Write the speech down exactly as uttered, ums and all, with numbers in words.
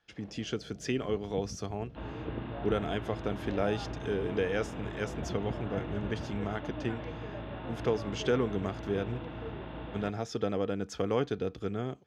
T-Shirts für zehn Euro rauszuhauen, wo dann einfach dann vielleicht äh, in der ersten, ersten zwei Wochen bei mit dem richtigen Marketing fünftausend Bestellungen gemacht werden und dann hast du dann aber deine zwei Leute da drinne